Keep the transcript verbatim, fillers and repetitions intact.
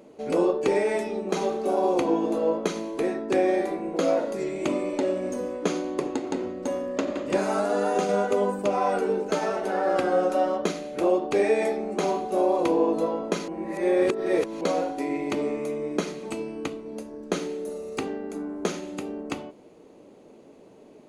Lo tengo todo, te tengo a ti. Ya no falta nada, lo tengo todo, te tengo a ti.